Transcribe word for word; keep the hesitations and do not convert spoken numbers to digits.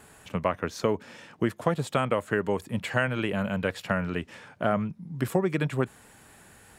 backers. So we've quite a standoff here, both internally and, and externally. Um, before we get into it,